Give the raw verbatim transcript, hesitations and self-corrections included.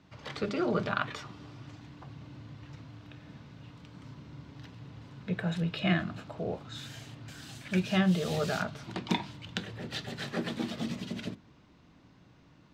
to deal with that. Because we can, of course. We can deal with that.